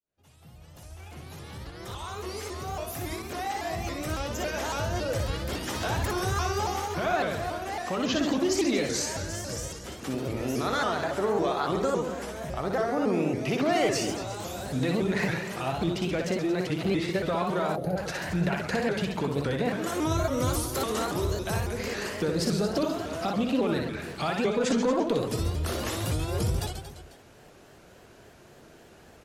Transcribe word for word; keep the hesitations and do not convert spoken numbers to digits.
Condition খুবই serious. না না ডাক্তারবাবু, আমি তো আমি তো এখন ঠিক হয়ে গেছি। দেখুন, আপনি ঠিক আছে না ঠিক নেই সেটা তো আমরা ডাক্তাররা ঠিক করবো, তাই না? তো আপনি কি বলেন, আজই অপারেশন করবো তো?